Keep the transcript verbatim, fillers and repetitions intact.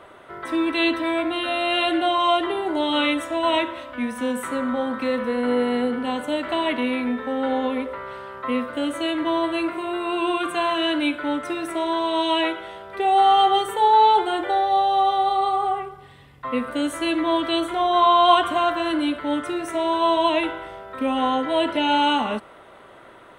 To determine the new line's height, use the symbol given as a guiding point. If the symbol includes an equal to sign, draw a solid line. If the symbol does not have an equal to sign, draw a dash.